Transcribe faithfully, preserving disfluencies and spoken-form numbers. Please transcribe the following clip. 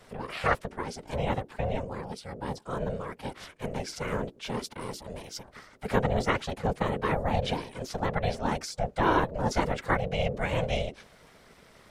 for half the price of any other premium wireless earbuds on the market, and they sound just as amazing. The company was actually co-founded by Ray J and celebrities like Snoop Dogg, Melissa Etheridge, Cardi B, Brandy,